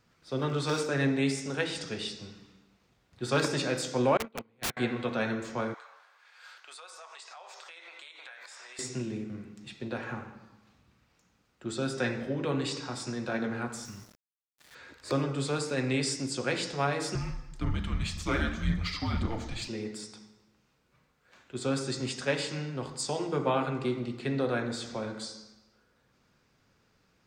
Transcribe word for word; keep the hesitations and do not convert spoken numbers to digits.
sondern du sollst deinen Nächsten recht richten. Du sollst nicht als Verleumder hergehen unter deinem Volk. Du sollst auch nicht auftreten gegen deines nächsten Leben. Ich bin der Herr. Du sollst deinen Bruder nicht hassen in deinem Herzen, sondern du sollst deinen Nächsten zurechtweisen, damit du nicht seinetwegen Schuld auf dich lädst. Du sollst dich nicht rächen, noch Zorn bewahren gegen die Kinder deines Volks.